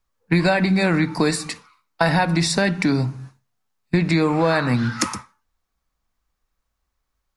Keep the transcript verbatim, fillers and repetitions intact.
Regarding your request, I have decided to heed your warning.